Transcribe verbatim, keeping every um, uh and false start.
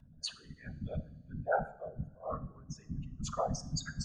Let's read in the, the death of our Lord and Savior Jesus Christ and His crucifixion.